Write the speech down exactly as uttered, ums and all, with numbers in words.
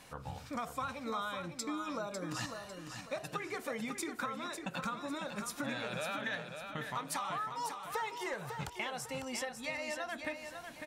A fine line, two letters. That's pretty good for a YouTube comment. A compliment. That's pretty good. Okay. I'm tired. Thank you. Anna Staley said, "Yay, another pick."